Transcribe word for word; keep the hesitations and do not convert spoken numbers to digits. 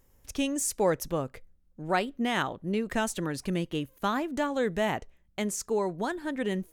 King's Sportsbook. Right now, new customers can make a five dollar bet and score one hundred